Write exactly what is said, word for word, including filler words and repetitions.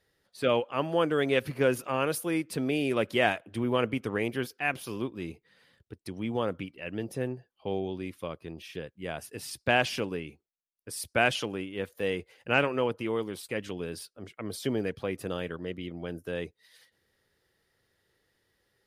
So I'm wondering if, because honestly, to me, like, yeah, do we want to beat the Rangers? Absolutely. But do we want to beat Edmonton? Holy fucking shit. Yes. Especially, especially if they, and I don't know what the Oilers' schedule is. I'm, I'm assuming they play tonight or maybe even Wednesday.